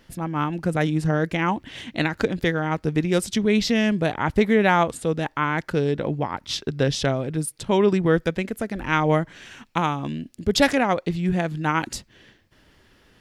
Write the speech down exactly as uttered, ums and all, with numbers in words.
my mom because I use her account and I couldn't figure out the video situation, but I figured it out so that I could watch the show. It is totally worth, I think it's like an hour. Um, but check it out if you have not